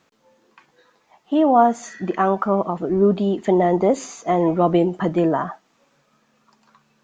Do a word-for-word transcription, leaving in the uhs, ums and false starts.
He was the uncle of Rudy Fernandez and Robin Padilla.